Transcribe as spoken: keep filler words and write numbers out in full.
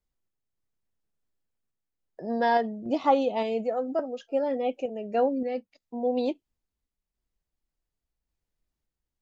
ما دي حقيقة، يعني دي أكبر مشكلة هناك، إن الجو هناك مميت.